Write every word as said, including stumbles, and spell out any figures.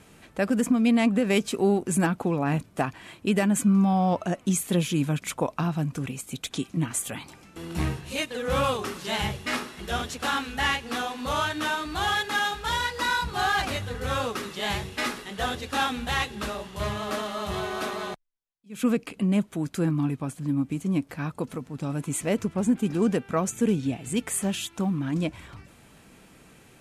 Tako da smo mi negde već u znaku leta i danas smo istraživačko-avanturistički nastrojeni. Hit the road, Jack. Don't you come back no more, no more, no more, no more. Hit the road, Jack. And don't you come back no more. Još uvek ne putujemo, ali postavljamo pitanje kako proputovati svet, upoznati ljude, prostore, jezik sa što manje